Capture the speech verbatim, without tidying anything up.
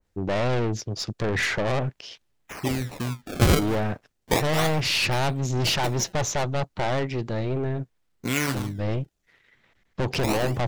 dez, um Super Choque. Sim, sim. E a... É, Chaves, e Chaves passava a tarde daí, né? Hum. Também. Pokémon